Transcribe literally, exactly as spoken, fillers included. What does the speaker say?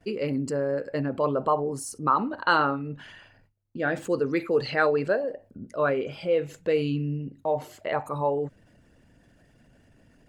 and a, and a bottle of bubbles mum. Um, you know, for the record, however, I have been off alcohol